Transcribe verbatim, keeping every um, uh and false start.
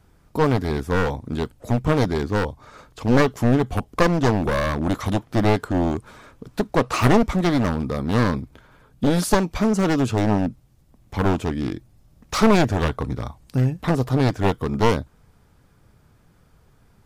건에 대해서, 이제 공판에 대해서 정말 국민의 법감정과 우리 가족들의 그 뜻과 다른 판결이 나온다면 일선 판사라도 저희는 바로 저기 탄핵에 들어갈 겁니다. 네. 판사 탄핵에 들어갈 건데